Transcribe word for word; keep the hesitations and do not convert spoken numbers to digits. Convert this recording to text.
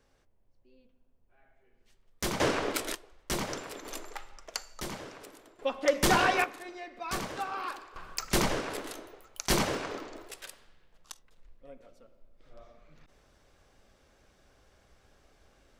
Speed. Fucking die, you singing bastard! I think that's it. Uh.